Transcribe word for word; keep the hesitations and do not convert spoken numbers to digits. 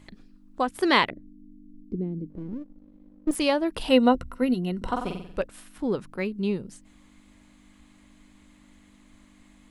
What's the matter?" demanded Ben, as the other came up grinning and puffing, but full of great news.